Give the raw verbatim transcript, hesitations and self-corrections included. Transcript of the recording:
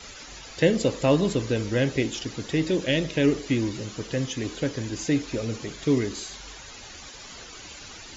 Tens of thousands of them rampaged to potato and carrot fields and potentially threatened the safety of Olympic tourists.